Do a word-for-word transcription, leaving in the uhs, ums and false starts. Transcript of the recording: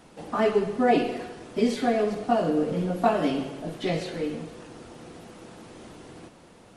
I would break Israel's bow in the valley of Jezreel.